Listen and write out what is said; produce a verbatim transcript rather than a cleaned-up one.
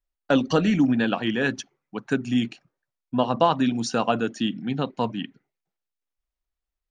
القليل من العلاج والتدليك مع بعض المساعدة من الطبيب.